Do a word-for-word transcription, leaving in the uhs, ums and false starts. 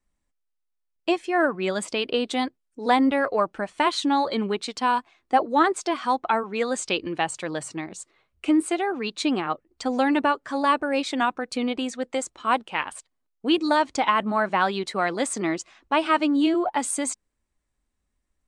If you're a real estate agent, lender, or professional in Wichita that wants to help our real estate investor listeners, consider reaching out to learn about collaboration opportunities with this podcast. We'd love to add more value to our listeners by having you assist